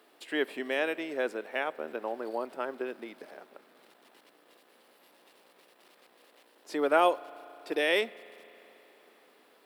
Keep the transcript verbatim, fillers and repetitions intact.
History of humanity, has it happened, and only one time did it need to happen. See, without today,